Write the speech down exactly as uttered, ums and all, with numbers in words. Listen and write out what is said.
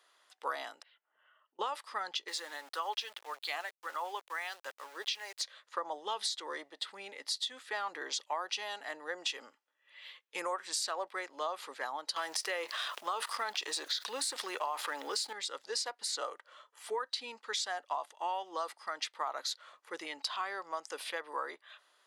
brand. Love Crunch is an indulgent organic granola brand that originates from a love story between its two founders, Arjan and Rimjim. In order to celebrate love for Valentine's Day, Love Crunch is exclusively offering listeners of this episode fourteen percent off all Love Crunch products for the entire month of February